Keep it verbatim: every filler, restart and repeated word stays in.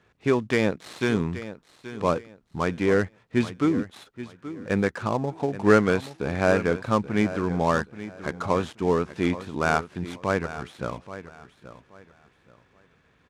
He'll dance soon, but, my dear, his boots, and the comical grimace that had accompanied the remark had caused Dorothy to laugh in spite of herself.